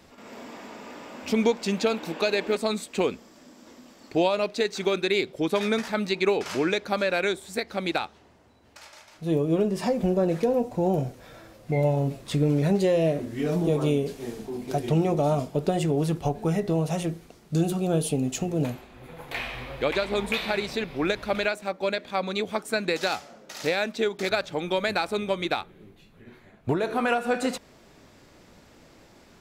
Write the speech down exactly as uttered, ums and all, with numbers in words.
충북 진천 국가대표 선수촌. 보안업체 직원들이 고성능 탐지기로 몰래카메라를 수색합니다. 그래서 이런 데 사이 공간에 껴놓고 뭐 지금 현재 여기 동료가 어떤 식으로 옷을 벗고 해도 사실 눈속임할 수 있는 충분한. 여자 선수 탈의실 몰래카메라 사건의 파문이 확산되자 대한체육회가 점검에 나선 겁니다. 몰래카메라 설치